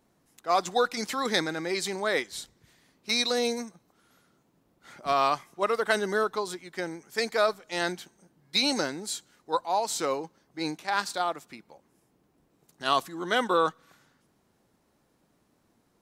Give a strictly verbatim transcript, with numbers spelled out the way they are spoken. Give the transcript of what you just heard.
God's working through him in amazing ways. Healing, uh, what other kinds of miracles that you can think of, and demons were also being cast out of people. Now, if you remember,